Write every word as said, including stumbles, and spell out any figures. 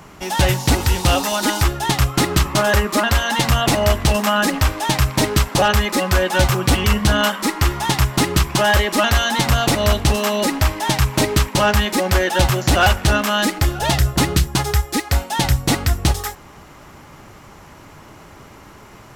Saisuti mabona Pari panani maboko mani Pami kombeta kuchina Pari panani maboko Pami kombeta kusaka mani